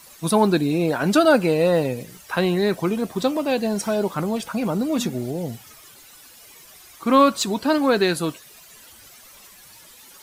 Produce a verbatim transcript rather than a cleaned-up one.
구성원들이 안전하게 다닐 권리를 보장받아야 되는 사회로 가는 것이 당연히 맞는 것이고, 그렇지 못하는 거에 대해서